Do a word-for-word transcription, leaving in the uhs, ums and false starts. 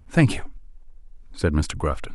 "Thank you," said Mister Grafton.